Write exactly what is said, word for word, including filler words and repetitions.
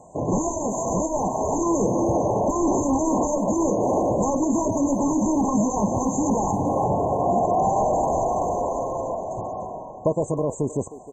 Пока собравшиеся